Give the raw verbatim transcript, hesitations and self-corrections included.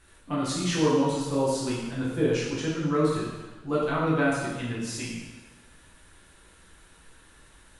On the seashore Moses fell asleep, and the fish, which had been roasted, leapt out of the basket into the sea.